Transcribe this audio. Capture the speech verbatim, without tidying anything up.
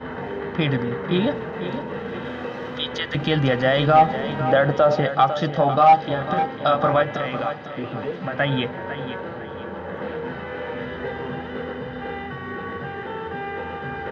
फिर भी, ठीक है, पीछे धकेल दिया जाएगा, दृढ़ता से आकर्षित होगा या फिर अप्रभावित रहेगा, बताइए।